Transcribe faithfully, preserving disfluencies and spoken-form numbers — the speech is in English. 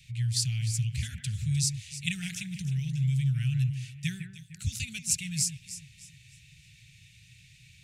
figure-sized little character who is interacting with the world and moving around. And the cool thing about this game is